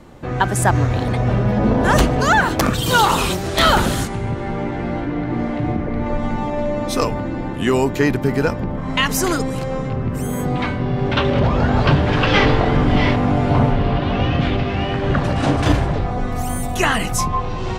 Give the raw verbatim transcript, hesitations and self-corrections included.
of a submarine. So, you okay to pick it up? Absolutely. Got it.